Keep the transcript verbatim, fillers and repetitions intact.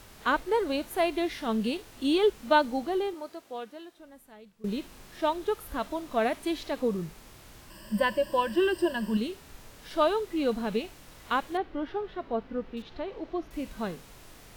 আপনার ওয়েবসাইটের সঙ্গে ইয়েল্প বা গুগলের মতো পর্যালোচনা সাইটগুলির সংযোগ স্থাপন করার চেষ্টা করুন, যাতে পর্যালোচনাগুলি স্বয়ংক্রিয়ভাবে আপনার প্রশংসাপত্র পৃষ্ঠায় উপস্থিত হয়।